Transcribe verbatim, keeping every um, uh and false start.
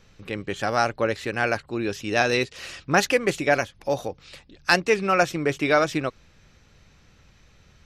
que empezaba a coleccionar las curiosidades, más que investigarlas, ojo, antes no las investigaba, sino